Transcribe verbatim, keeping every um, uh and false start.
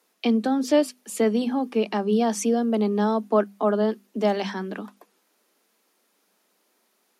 Entonces se dijo que había sido envenenado por orden de Alejandro.